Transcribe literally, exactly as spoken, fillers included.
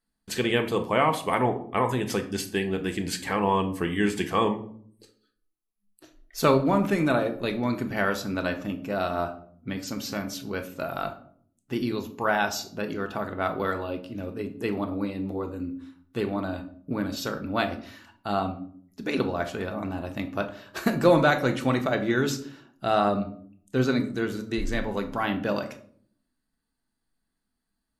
it's going to get them to the playoffs, but I don't I don't think it's like this thing that they can just count on for years to come. So one thing that I like, one comparison that I think uh, makes some sense with uh, the Eagles brass that you were talking about, where like, you know, they, they want to win more than they want to win a certain way. Um, debatable actually on that, I think, but going back like twenty-five years, um, there's an there's the example of like Brian Billick.